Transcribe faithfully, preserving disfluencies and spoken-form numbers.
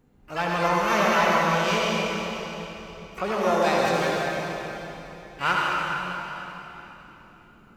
อะไรมาร้องไห้อะไรอย่างนี้เขายังวอแหวนใช่ไหมฮะ